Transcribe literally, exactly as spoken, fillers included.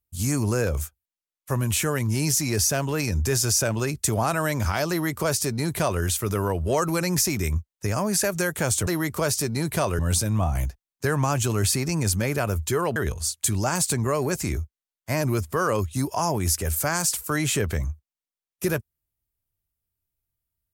you live. From ensuring easy assembly and disassembly to honoring highly requested new colors for their award-winning seating, they always have their customers requested new colors in mind. Their modular seating is made out of durable materials to last and grow with you. And with Burrow, you always get fast, free shipping. Get a